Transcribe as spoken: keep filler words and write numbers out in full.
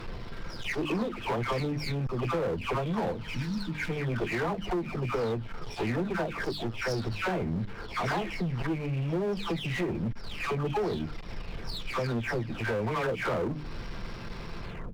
It looks like I'm eating into the birds, but I'm not. You usually see me that without poisoning the birds, or the end of that trip will stay the same, I'm actually bringing more footage in from the boys. So I'm going to take it today, and when I let go,